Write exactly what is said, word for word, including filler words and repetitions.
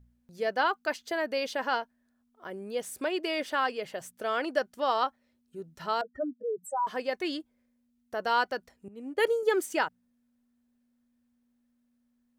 यदा कश्चन देशः अन्यस्मै देशाय शस्त्राणि दत्त्वा युद्धार्थं प्रोत्साहयति तदा तत् निन्दनीयं स्यात्।